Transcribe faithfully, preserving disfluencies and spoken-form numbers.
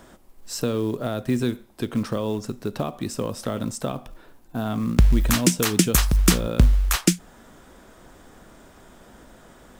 So uh, these are the controls at the top. You saw start and stop. Um, we can also adjust the